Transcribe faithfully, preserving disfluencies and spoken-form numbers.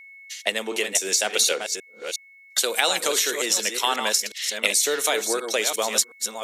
And then we'll get into this episode. So Alan Koshar is an economist and a certified workplace wellness